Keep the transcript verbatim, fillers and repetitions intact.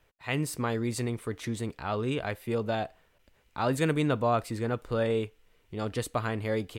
hence my reasoning for choosing Ali. I feel that Ali's going to be in the box. He's going to play, you know, just behind Harry Kane.